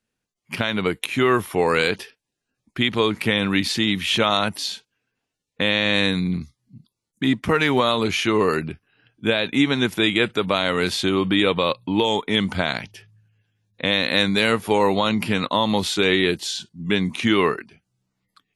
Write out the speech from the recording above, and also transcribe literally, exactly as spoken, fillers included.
kind of a cure for it. People can receive shots and be pretty well assured that even if they get the virus, it will be of a low impact. And, and therefore, one can almost say it's been cured.